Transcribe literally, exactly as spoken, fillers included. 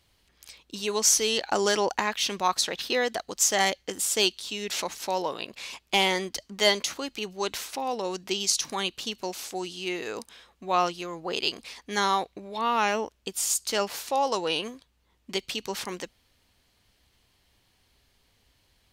you will see a little action box right here that would say, say queued for following. And then Tweepy would follow these twenty people for you while you're waiting. Now, while it's still following the people from the